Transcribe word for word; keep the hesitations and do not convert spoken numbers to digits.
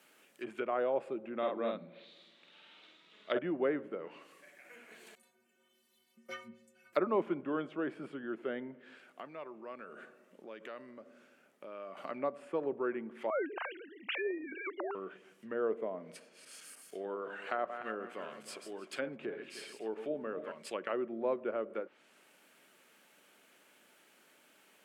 is that I also do not run. I do wave, though. I don't know if endurance races are your thing. I'm not a runner. Like, I'm uh, I'm not celebrating five or marathons or half marathons or ten Ks or full marathons. Like, I would love to have that